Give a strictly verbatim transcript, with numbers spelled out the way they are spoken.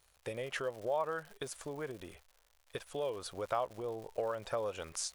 The nature of water is fluidity. It flows without will or intelligence.